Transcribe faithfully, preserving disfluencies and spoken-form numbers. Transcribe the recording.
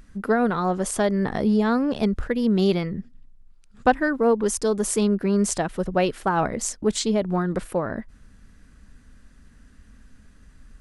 grown all of a sudden, a young and pretty maiden. But her robe was still the same green stuff with white flowers, which she had worn before.